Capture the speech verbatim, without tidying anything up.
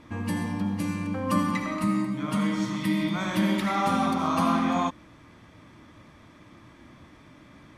열심을 다하여